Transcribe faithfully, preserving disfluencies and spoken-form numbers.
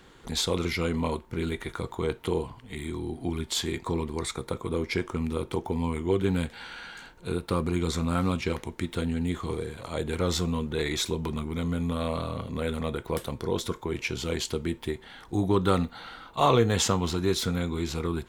sadržajima otprilike kako je to i u ulici Kolodvorska, tako da očekujem da tokom ove godine ta briga za najmlađe, a po pitanju njihove ajde razonode i slobodnog vremena na jedan adekvatan prostor koji će zaista biti ugodan, ali ne samo za djecu nego i za roditelje.